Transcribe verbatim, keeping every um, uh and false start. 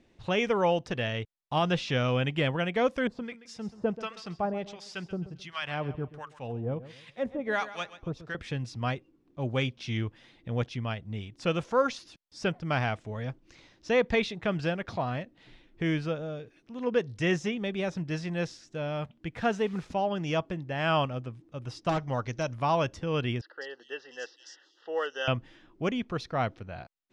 play the role today on the show. And again, we're going to go through some, some symptoms, some financial symptoms that you might have with your portfolio and figure out what prescriptions might await you and what you might need. So the first symptom I have for you, say a patient comes in, a client, who's a little bit dizzy, maybe has some dizziness uh, because they've been following the up and down of the of the stock market. That volatility has created the dizziness for them. What do you prescribe for that?